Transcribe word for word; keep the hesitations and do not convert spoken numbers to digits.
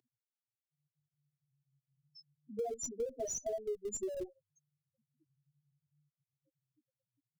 Для тебе поставлю без лайка.